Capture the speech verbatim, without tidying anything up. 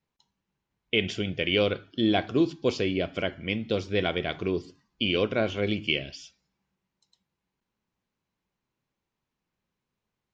En su interior, la cruz poseía fragmentos de la Vera Cruz y otras reliquias.